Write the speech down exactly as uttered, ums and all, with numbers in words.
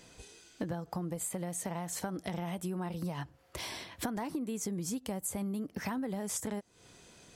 Welkom beste luisteraars van Radio Maria. Vandaag in deze muziekuitzending gaan we luisteren